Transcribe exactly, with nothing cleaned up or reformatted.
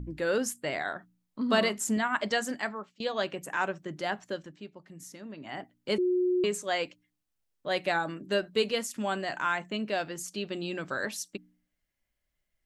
goes there, mm-hmm. but it's not, it doesn't ever feel like it's out of the depth of the people consuming it. It's like, like um the biggest one that I think of is Steven Universe.